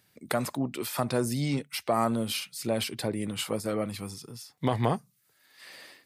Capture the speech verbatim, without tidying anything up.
ganz gut Fantasie-Spanisch slash Italienisch. Ich weiß selber nicht, was es ist. Mach mal.